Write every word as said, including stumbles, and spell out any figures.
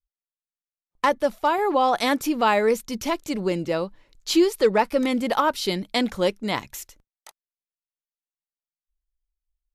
At the Firewall Antivirus Detected window, choose the recommended option and click Next.